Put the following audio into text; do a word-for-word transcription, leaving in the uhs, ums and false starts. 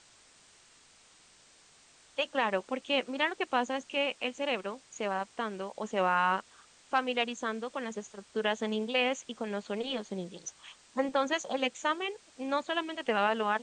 Sí, claro, porque mira lo que pasa es que el cerebro se va adaptando o se va familiarizando con las estructuras en inglés y con los sonidos en inglés. Entonces, el examen no solamente te va a evaluar